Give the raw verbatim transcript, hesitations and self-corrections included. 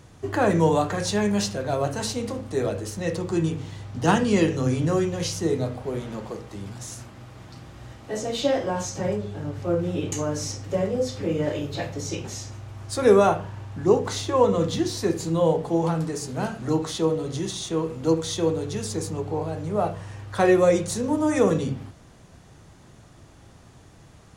前回も分かち合いましたが、私にとってはですね、特にダニエルの祈りの姿勢がここに残っています。As I shared last time, uh, for me it was Daniel's prayer in chapter six. それはろく章のじゅっ節の後半ですが、ろく章のじゅっ章、ろく章のじゅっ節の後半には、彼はいつものように